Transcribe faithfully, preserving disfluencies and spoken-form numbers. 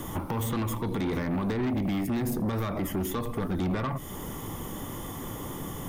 possono scoprire modelli di business basati sul software libero